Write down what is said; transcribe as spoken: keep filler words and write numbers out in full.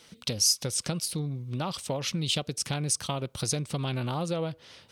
Das, das kannst du nachforschen. Ich habe jetzt keines gerade präsent vor meiner Nase, aber